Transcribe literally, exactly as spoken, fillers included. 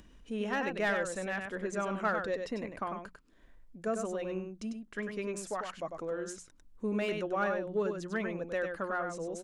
He had a garrison after his own heart at Tinneconk, guzzling, deep-drinking swashbucklers, who made the wild woods ring with their carousals,